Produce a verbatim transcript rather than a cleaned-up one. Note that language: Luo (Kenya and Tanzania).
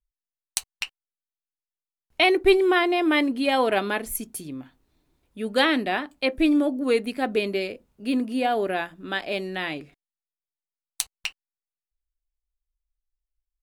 En piny mane man gi aora mar sitima? Uganda e piny mogwedhi ka bende gin gi aora ma en Nile.